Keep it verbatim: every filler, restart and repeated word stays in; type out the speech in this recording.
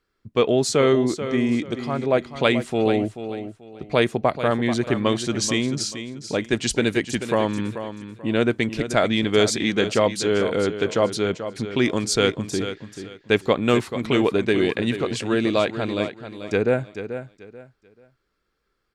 but also, but also the the kind of like playful, like playful the playful background playful music background in most of the scenes. Of the scenes. Like they've just been evicted, just been evicted from, from, you know, they've been kicked out of the university. Their jobs are uh, their jobs are complete uncertainty. They've got no fucking clue what they're doing, and you've got this really like kind of like da da da da da.